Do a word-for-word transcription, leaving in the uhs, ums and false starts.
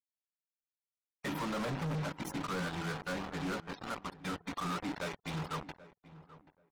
El fundamento metafísico de la libertad interior es una cuestión psicológica y filosófica.